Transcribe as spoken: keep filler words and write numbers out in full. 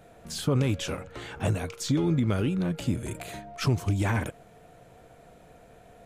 for Nature, eine Aktion, die Marina Kiewig schon vor Jahren